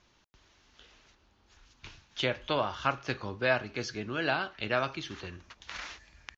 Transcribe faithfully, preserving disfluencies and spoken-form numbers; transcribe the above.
Txertoa jartzeko beharrik ez genuela erabaki zuten.